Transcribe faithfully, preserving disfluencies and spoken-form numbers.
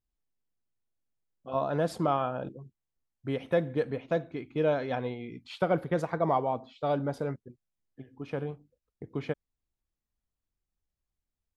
اه انا اسمع. بيحتاج بيحتاج كده يعني تشتغل في كذا حاجه مع بعض، تشتغل مثلا في الكشري. الكشري.